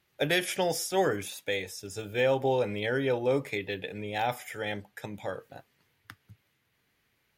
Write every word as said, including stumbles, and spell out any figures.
Additional storage space is available in the area located in the aft ramp compartment.